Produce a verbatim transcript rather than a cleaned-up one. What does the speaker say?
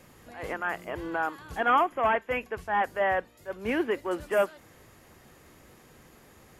And I and um, and also I think the fact that the music was just